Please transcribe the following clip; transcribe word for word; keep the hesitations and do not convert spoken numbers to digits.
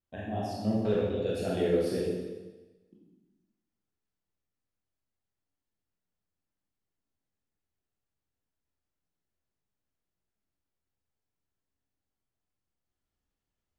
Es más, nunca le presté atención al libro, sí.